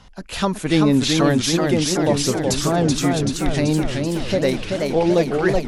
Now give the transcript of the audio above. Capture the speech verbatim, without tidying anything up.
A comforting insurance against loss of time due to pain, headache, or leg grip.